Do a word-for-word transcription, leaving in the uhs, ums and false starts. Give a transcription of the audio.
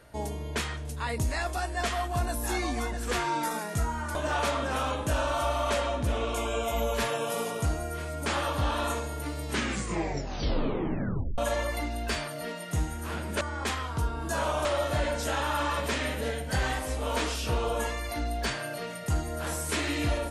I never, never wanna see you cry. No, no, no, no. Mama, please don't. No, that child didn't, that's for sure. I see you